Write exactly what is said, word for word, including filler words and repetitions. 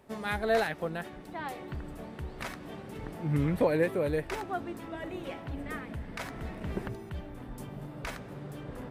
มากันหลายคนนะใช่หืมสวยเลยสวยเลยพวกเบอร์รี่อ่ะกินได้